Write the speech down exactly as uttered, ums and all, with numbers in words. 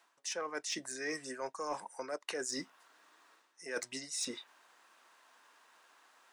Tchervatchidze vivent encore en Abkhazie et à Tbilissi.